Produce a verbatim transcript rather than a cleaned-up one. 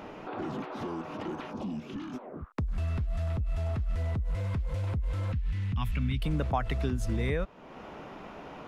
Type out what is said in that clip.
After making the particles layer,